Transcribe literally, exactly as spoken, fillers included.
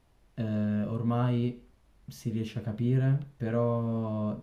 eh, ormai si riesce a capire, però